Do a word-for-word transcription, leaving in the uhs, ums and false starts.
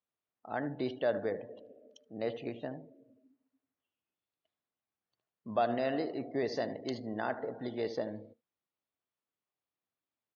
undisturbed. Next question. Bernoulli equation is not application.